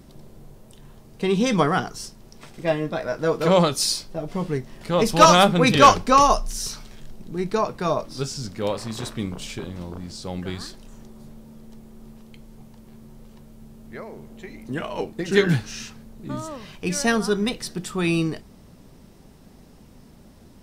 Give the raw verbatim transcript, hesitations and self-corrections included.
Can you hear my rats? They're going in the back. That, that, that, Gots. That'll probably. Gots, it's what Gots. happened We here? got Gots. We got Gots. This is Gots. He's just been shooting all these zombies. Yo, T. Yo, T. Oh, he sounds a mix between